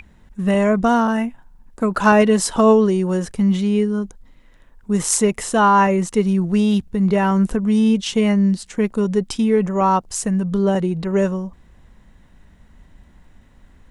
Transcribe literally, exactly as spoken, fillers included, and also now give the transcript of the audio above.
Thereby Cocytus wholly was congealed. With six eyes did he weep, and down three chins trickled the teardrops and the bloody drivel.